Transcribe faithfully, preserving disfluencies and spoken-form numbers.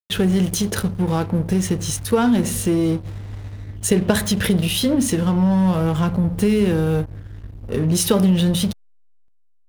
choisi le titre pour raconter cette histoire et c'est, c'est le parti pris du film, c'est vraiment euh, raconter euh, l'histoire d'une jeune fille